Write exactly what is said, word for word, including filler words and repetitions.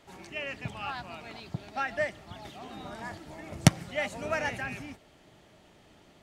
Tiene-te, mamă! Hai, dă-i! Ieși, numărați, am zis!